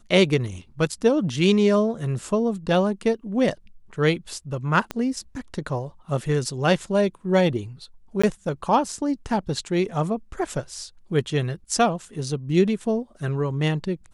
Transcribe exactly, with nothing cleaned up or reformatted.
Agony, but still genial and full of delicate wit, drapes the motley spectacle of his lifelike writings with the costly tapestry of a preface, which in itself is a beautiful and romantic